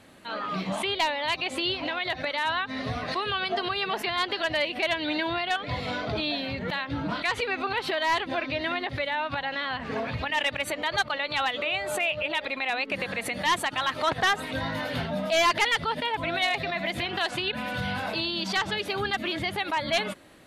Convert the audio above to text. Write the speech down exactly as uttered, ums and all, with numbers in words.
Sí, la verdad que sí, no me lo esperaba. Fue un momento muy emocionante cuando dijeron mi número y ta, casi me pongo a llorar porque no me lo esperaba para nada. Bueno, representando a Colonia Valdense, ¿es la primera vez que te presentás acá en Las Costas? Eh, acá en La Costa es la primera vez que me presento, sí, y ya soy segunda princesa en Valdense.